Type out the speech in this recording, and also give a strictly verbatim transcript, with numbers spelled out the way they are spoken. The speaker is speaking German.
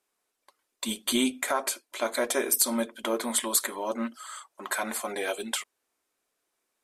Die G-Cut-Plakette ist somit bedeutungslos geworden und kann von der Windrush